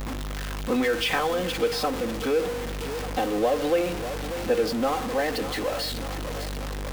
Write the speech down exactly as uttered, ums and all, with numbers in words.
When we are challenged with something good and lovely that is not granted to us,